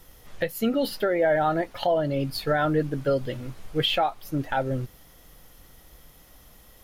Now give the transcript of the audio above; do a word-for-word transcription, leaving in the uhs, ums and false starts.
A single-story Ionic colonnade surrounded the building, with shops and taverns.